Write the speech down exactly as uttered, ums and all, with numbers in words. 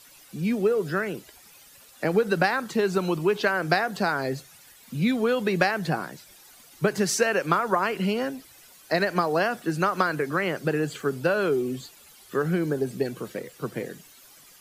you will drink. And with the baptism with which I am baptized, you will be baptized. But to sit at my right hand and at my left is not mine to grant, but it is for those for whom it has been prepared.